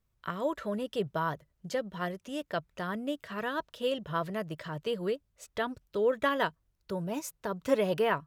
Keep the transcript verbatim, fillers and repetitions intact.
Out होने के बाद जब भारतीय कप्तान ने खराब खेल भावना दिखाते हुए स्टंप तोड़ डाला तो मैं स्तब्ध रह गया।